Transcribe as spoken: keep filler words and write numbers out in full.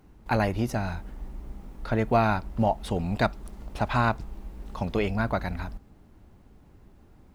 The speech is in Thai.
อะไรที่จะเขาเรียกว่าเหมาะสมกับสภาพของตัวเองมากกว่ากันครับ